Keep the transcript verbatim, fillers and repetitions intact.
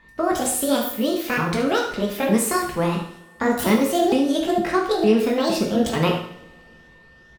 Bought a C S three file directly from the software. Alternatively, you can copy the information into it.